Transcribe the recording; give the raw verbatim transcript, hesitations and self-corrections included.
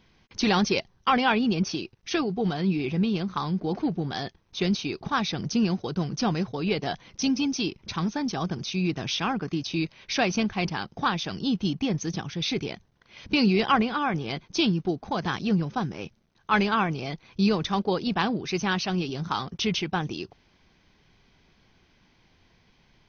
据了解，二零二一年起，税务部门与人民银行、国库部门选取跨省经营活动较为活跃的京津冀、长三角等区域的十二个地区，率先开展跨省异地电子缴税试点，并于二零二二年进一步扩大应用范围。二零二二年，已有超过一百五十家商业银行支持办理